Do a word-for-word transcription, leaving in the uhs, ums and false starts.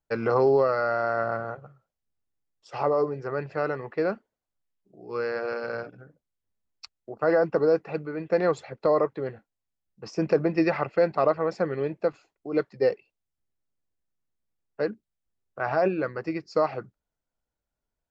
اللي هو صحاب قوي من زمان فعلا وكده، و... وفجأة انت بدأت تحب بنت تانية وصاحبتها وقربت منها، بس انت البنت دي حرفيا تعرفها مثلا من وانت في اولى ابتدائي. حلو. فهل لما تيجي تصاحب